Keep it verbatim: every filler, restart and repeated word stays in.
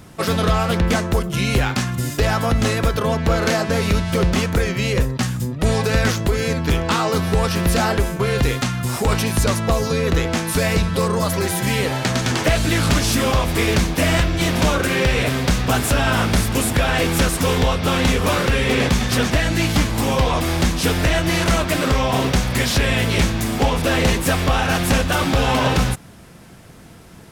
Кожен ранок як подія, демони метро передають тобі привіт. Будеш бити, але хочеться любити, хочеться спалити цей дорослий світ. Теплі хрущовки, темні двори, пацан спускається з холодної гори. Щоденний хіп-хоп, щоденний рок-н-рол, в кишені повздається парацетамол.